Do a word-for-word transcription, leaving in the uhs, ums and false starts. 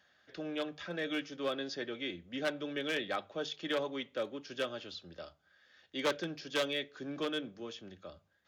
대통령 탄핵을 주도하는 세력이 미한동맹을 약화시키려 하고 있다고 주장하셨습니다. 이 같은 주장의 근거는 무엇입니까?